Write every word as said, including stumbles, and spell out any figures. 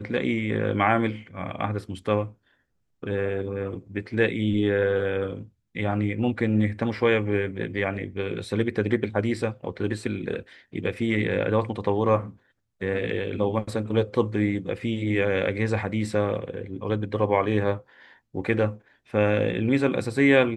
بتلاقي معامل أحدث مستوى. آه، بتلاقي آه، يعني ممكن يهتموا شوية ب- ب- يعني بأساليب التدريب الحديثة أو تدريس ال- يبقى فيه أدوات متطورة. آه، لو مثلا كلية طب يبقى فيه آه، أجهزة حديثة الأولاد بيتدربوا عليها وكده. فالميزة الأساسية